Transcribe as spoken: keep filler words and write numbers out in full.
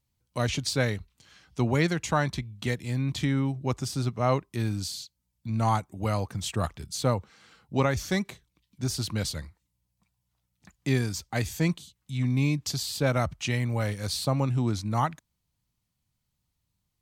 or I should say, the way they're trying to get into what this is about is not well constructed. So what I think this is missing is I think you need to set up Janeway as someone who is not